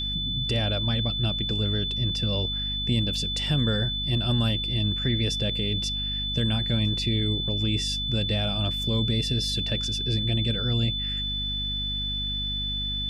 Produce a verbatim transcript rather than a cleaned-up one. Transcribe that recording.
data might not be delivered until the end of September. And unlike in previous decades, they're not going to release the data on a flow basis, so Texas isn't going to get it early.